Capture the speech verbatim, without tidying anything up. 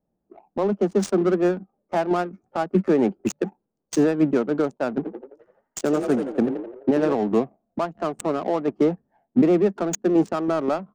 Balıkesir Sındırgı Termal Tatil Köyü'ne gitmiştim. Size videoda gösterdim. İşte nasıl gittim, neler oldu. Baştan sona oradaki birebir tanıştığım insanlarla